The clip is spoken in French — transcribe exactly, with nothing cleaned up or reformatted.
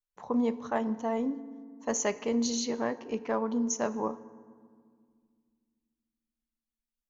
Premier prime time face à Kenji Girac et Caroline Savoie.